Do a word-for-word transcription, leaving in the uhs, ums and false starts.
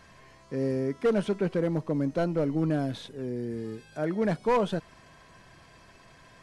eh, que nosotros estaremos comentando algunas, eh, algunas cosas.